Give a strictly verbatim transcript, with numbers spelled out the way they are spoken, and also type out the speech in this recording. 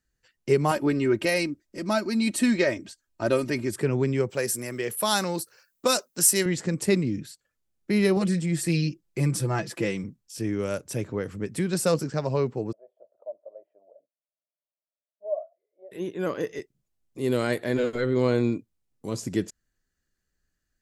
It might win you a game. It might win you two games. I don't think it's going to win you a place in the N B A Finals, but the series continues. B J, what did you see in tonight's game to uh, take away from it? Do the Celtics have a hope, or was this just a consolation win? Well, you know, it, you know, I, I know everyone wants to get